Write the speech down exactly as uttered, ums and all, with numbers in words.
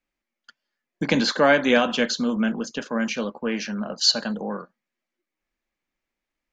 We can describe the object's movement with differential equation of second order.